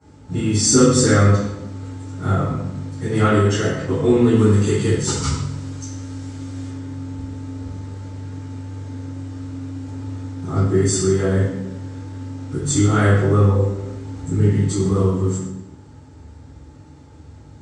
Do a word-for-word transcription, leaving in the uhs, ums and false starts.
the sub sound um, in the audio track, but only when the kick hits. Obviously, I put too high up a level, maybe too low of